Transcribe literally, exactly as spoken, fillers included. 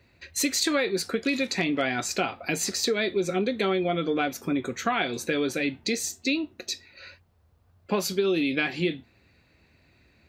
six two eight was quickly detained by our staff. As six two eight was undergoing one of the lab's clinical trials, there was a distinct possibility that he had